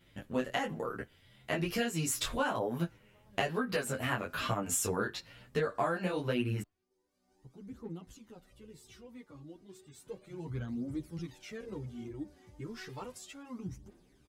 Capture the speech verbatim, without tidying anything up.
with Edward. And because he's twelve, Edward doesn't have a consort. There are no ladies. Pokud bychom například chtěli z člověka hmotnosti sto kilogramů vytvořit černou díru, jeho Schwarzschildův